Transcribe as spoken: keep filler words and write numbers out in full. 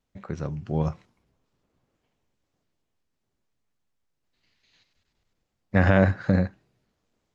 Coisa boa. Aham.